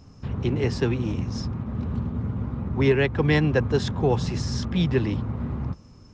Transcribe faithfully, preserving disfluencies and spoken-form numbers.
in S O Es. We recommend that this course is speedily